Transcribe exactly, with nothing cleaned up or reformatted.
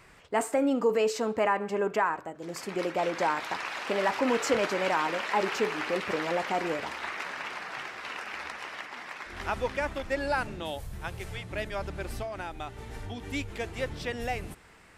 La standing ovation per Angelo Giarda dello studio legale Giarda, che nella commozione generale ha ricevuto il premio alla carriera. Avvocato dell'anno, anche qui premio ad personam, boutique di eccellenza.